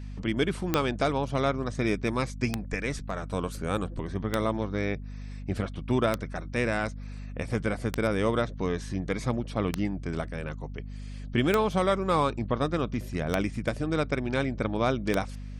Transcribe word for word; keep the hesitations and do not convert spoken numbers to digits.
Primero y fundamental, vamos a hablar de una serie de temas de interés para todos los ciudadanos, porque siempre que hablamos de infraestructuras, de carreteras, etcétera, etcétera, de obras, pues interesa mucho al oyente de la cadena COPE. Primero vamos a hablar de una importante noticia, la licitación de la terminal intermodal de la